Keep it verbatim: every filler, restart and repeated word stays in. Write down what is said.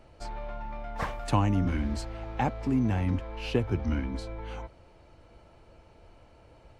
Tiny moons, aptly named shepherd moons,